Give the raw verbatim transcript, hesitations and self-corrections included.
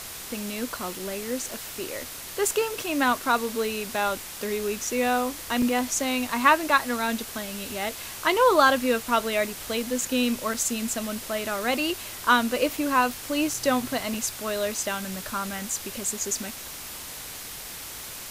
something new called Layers of Fear. This game came out probably about three weeks ago, I'm guessing. I haven't gotten around to playing it yet. I know a lot of you have probably already played this game or seen someone play it already, um, but if you have, please don't put any spoilers down in the comments because this is my